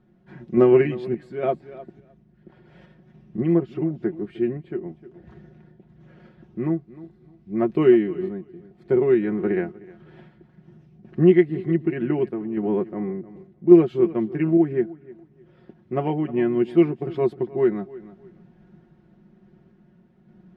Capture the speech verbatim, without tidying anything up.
новорічних свят. Ні маршруток, вообще нічого. Ну, на то и, знаете, второе января. Никаких ни прилетов не было, там было что-то там, тревоги. Новогодняя ночь тоже прошла спокойно.